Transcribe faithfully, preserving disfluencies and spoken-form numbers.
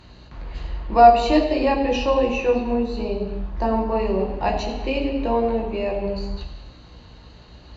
вообще-то я пришел еще в музей, там было а четыре тона верность